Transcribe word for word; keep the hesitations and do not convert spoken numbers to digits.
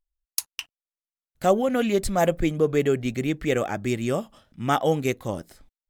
Kawuono liet mar piny bobedo digri piero abiriyo ma onge koth